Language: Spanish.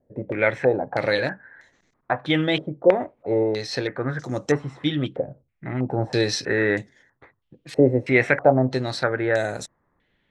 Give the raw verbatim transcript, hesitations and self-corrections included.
titularse de la carrera. Aquí en México eh, se le conoce como tesis fílmica, ¿no? Entonces, eh, sí, sí, sí, exactamente no sabría